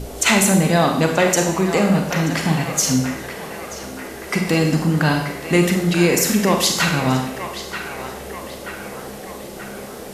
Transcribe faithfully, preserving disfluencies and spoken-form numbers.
차에서 내려 몇 발자국을 떼어놓던 그날 아침, 그때 누군가 내 등 뒤에 소리도 없이 다가와